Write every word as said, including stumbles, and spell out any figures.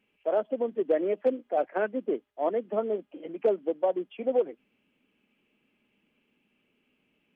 স্বরাষ্ট্রমন্ত্রী জানিয়েছেন, কারখানাটিতে অনেক ধরনের কেমিক্যাল দ্রব্যাদি ছিল বলে